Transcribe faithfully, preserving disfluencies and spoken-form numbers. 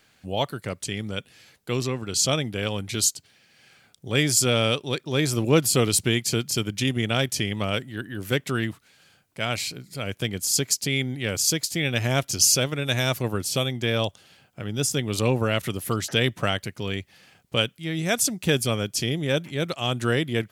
Walker Cup team that goes over to Sunningdale and just lays uh, lays the wood, so to speak, to, to the G B and I team. Uh, your your victory, gosh, I think it's sixteen, yeah, sixteen and a half to seven and a half over at Sunningdale. I mean, this thing was over after the first day practically. But you know, you had some kids on that team. You had you had Andre, you had